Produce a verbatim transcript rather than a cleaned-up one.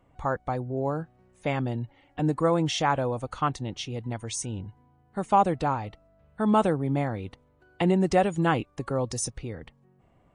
part by war, famine, and the growing shadow of a continent she had never seen. Her father died, her mother remarried, and in the dead of night the girl disappeared.